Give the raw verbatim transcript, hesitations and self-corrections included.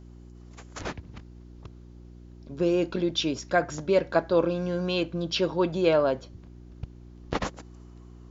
Выключись, как Сбер, который не умеет ничего делать.